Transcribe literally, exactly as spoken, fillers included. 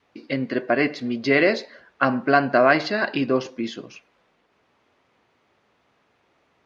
Entre parets mitgeres amb planta baixa i dos pisos.